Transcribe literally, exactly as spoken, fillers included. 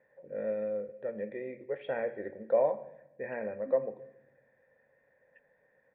uh, trong những cái website thì cũng có. Thứ hai là nó có một